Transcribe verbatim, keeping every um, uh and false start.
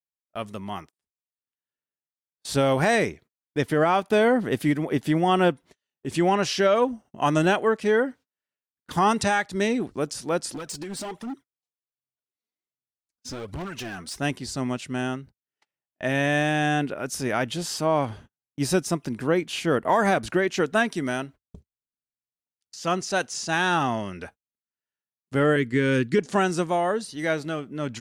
of the month. So, hey, if you're out there, if you if you want to if you want a show on the network here, contact me. Let's let's let's do something. So, Boner Jams, thank you so much, man. And let's see, I just saw you said something. Great shirt, Arhabs, great shirt. Thank you, man. Sunset Sound, very good. Good friends of ours. You guys know know